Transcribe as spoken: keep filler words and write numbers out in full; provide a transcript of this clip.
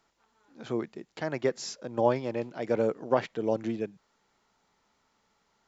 so it, it kind of gets annoying, and then I gotta rush the laundry the